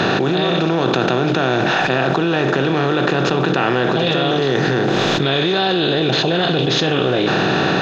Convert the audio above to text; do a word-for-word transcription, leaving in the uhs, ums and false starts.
ودي برضه نقطه. طب انت كل اللي هيتكلموا هيقول لك هات سابقه اعمال، كنت بتعمل ايه؟ ما دي بقى اللي خلاني اقبل بالسعر القليل.